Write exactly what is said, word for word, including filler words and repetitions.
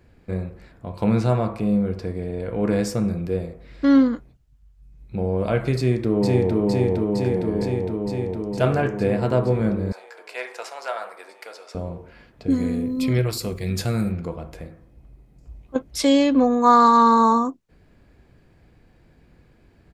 어, 검은 사막 게임을 되게 오래 했었는데 음, 뭐 알피지도 지도 지도 지도 지도 지도 짬날 때 하다 보면은 그 캐릭터 성장하는 게 느껴져서 되게 음, 취미로서 괜찮은 것 같아. 그렇지. 뭔가